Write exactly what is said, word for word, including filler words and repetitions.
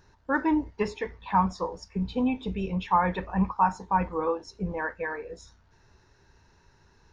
Urban district councils continue to be in charge of unclassified roads in their areas.